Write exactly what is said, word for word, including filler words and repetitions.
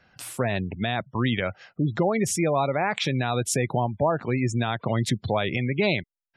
friend, Matt Breida, who's going to see a lot of action now that Saquon Barkley is not going to play in the game.